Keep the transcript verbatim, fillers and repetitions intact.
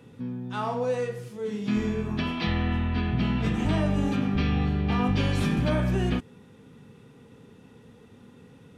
I'll wait for you in heaven on this perfect